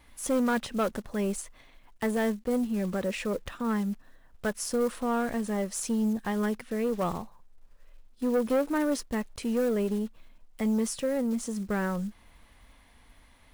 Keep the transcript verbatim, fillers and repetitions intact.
say much about the place, as I have been here but a short time, but so far as I have seen I like very well. You will give my respect to your lady, and Mister and Missus Brown.